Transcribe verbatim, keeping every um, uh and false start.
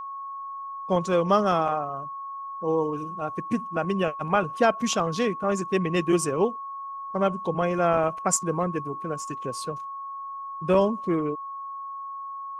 Contrairement à, au, à la pépite Lamine Yamal, qui a pu changer quand ils étaient menés deux zéro. On a vu comment il a facilement débloqué la situation. Donc, euh,